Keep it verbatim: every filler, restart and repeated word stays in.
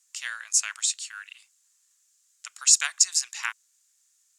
care and cybersecurity. The perspectives and pa-